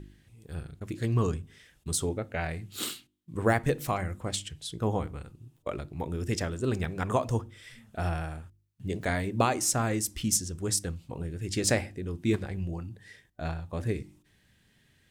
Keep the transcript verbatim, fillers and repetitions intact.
uh, các vị khách mời một số các cái rapid fire questions, những câu hỏi mà gọi là mọi người có thể trả lời rất là ngắn ngắn gọn thôi. Uh, những cái bite-sized pieces of wisdom mọi người có thể chia sẻ. Thì đầu tiên là anh muốn uh, có thể